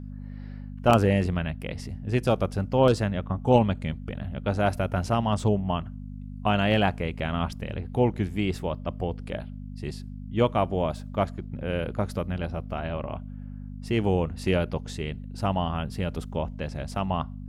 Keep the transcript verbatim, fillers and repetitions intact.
Tämä on se ensimmäinen keissi. Ja sitten sä otat sen toisen, joka on kolmekymppinen, joka säästää tämän saman summan aina eläkeikään asti, eli kolmekymmentäviisi vuotta putkeen. Siis joka vuosi kaksituhattaneljäsataa euroa sivuun sijoituksiin, samaan sijoituskohteeseen, sama